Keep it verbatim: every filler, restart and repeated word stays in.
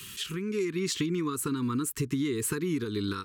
ಶೃಂಗೇರಿ ಶ್ರೀನಿವಾಸನ ಮನಸ್ಥಿತಿಯೇ ಸರಿಯಿರಲಿಲ್ಲ.